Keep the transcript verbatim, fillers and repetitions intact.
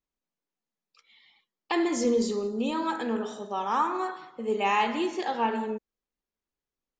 Amazenzu-nni n lxeḍra d lɛali-t ɣer yimdanen.